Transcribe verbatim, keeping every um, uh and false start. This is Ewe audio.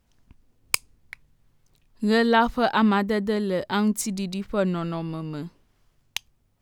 Ʋe la ƒe amadede le aŋutiɖiɖi ƒe nɔnɔme me.